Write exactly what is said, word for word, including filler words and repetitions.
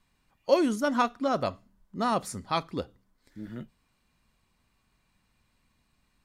O yüzden haklı adam. Ne yapsın? Haklı. Hı hı.